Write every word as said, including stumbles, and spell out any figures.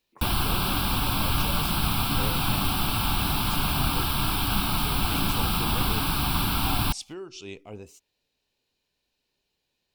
Spiritually are the